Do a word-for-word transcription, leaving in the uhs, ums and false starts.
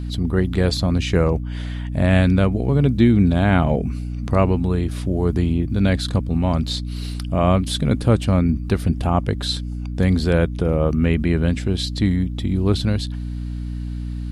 some great guests on the show. And uh, what we're going to do now, probably for the, the next couple months, uh, I'm just going to touch on different topics, things that uh, may be of interest to, to you listeners.